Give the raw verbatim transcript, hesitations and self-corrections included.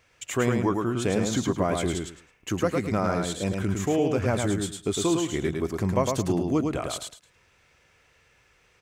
train workers and supervisors to recognize and control the hazards associated with combustible wood dust.